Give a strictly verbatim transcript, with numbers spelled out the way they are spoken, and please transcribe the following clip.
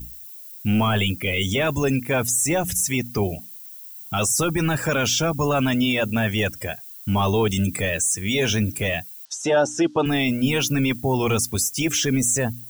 Маленькая яблонька вся в цвету. Особенно хороша была на ней одна ветка, молоденькая, свеженькая, вся осыпанная нежными полураспустившимися,